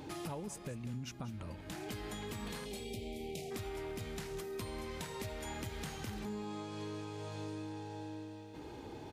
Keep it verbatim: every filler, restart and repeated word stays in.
aus Berlin-Spandau.